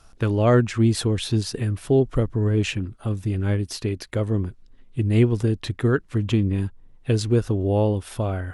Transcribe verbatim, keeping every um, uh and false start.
The large resources and full preparation of the United States government enabled it to girt Virginia as with a wall of fire.